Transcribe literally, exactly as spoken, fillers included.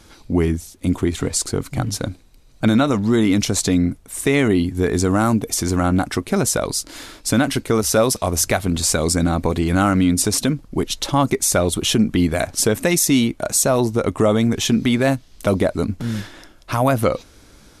with increased risks of cancer. Mm. And another really interesting theory that is around this is around natural killer cells. So natural killer cells are the scavenger cells in our body, in our immune system, which target cells which shouldn't be there. So if they see cells that are growing that shouldn't be there, they'll get them. Mm. However,